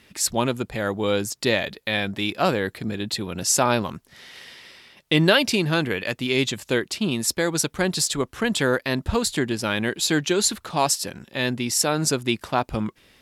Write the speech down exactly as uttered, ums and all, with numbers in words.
One of the pair was dead, and the other committed to an asylum. In nineteen hundred, at the age of thirteen, Spare was apprenticed to a printer and poster designer, Sir Joseph Costin, and the sons of the Clapham.